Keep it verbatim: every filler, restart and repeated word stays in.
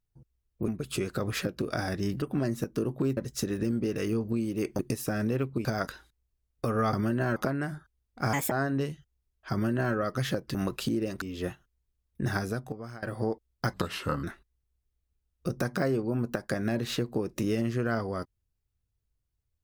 buri bucweka bushatu ahari ekikumanyisa torikwetariikirira embeera y'obwire esande erikwikaka orwa hamwe n'arwakana aha sande hamwe n'arwakashatu mukiire nkija nihaza kuba hariho akashana otakayebwa omutaka narishe kooti y'enjura ahwa